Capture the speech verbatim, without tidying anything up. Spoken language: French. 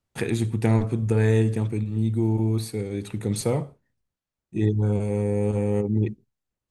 Après, j'écoutais un peu de Drake, un peu de Migos, euh, des trucs comme ça. Et, euh, mais